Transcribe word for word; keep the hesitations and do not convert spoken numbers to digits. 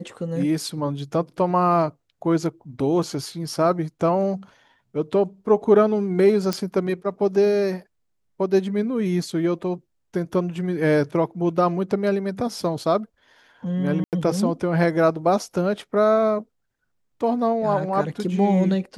Médico, né? Isso, mano, de tanto tomar coisa doce assim, sabe? Então, eu tô procurando meios assim também para poder poder diminuir isso e eu tô tentando dimi- é, troco, mudar muito a minha alimentação, sabe? Minha alimentação eu Uhum. tenho regrado bastante para tornar um, há- Ah, um cara, hábito que bom, de, né? Que tu